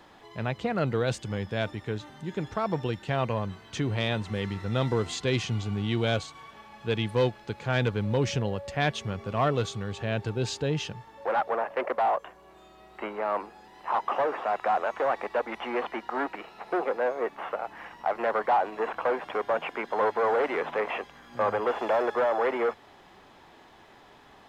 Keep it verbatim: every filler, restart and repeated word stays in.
And I can't underestimate that, because you can probably count on two hands maybe the number of stations in the U S that evoked the kind of emotional attachment that our listeners had to this station. When I, when I think about the um, how close I've gotten, I feel like a W G S B groupie. you know, it's uh, I've never gotten this close to a bunch of people over a radio station. So I've been listening to underground radio